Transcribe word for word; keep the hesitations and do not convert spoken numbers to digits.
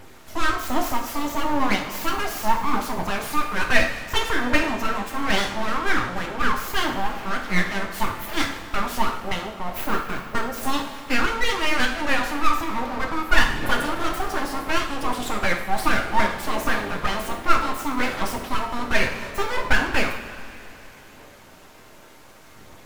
三十十七生卵，生到十二是比较适合的。通常帮你家里出来牛肉、羊肉、鳝鱼、核桃还有韭菜，都是蛮不错的东西。好，另外呢，来看到是热性儿童的部分，在今天清晨时分，依旧是受到辐射、冷却效应的关系，各地气温还是偏低的。今天版本。